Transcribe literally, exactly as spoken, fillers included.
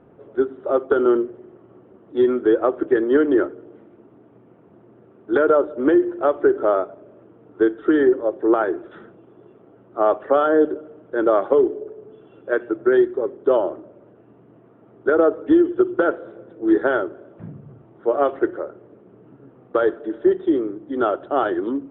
this afternoon in the African Union. Let us make Africa the tree of life, our pride and our hope at the break of dawn. Let us give the best we have for Africa by defeating in our time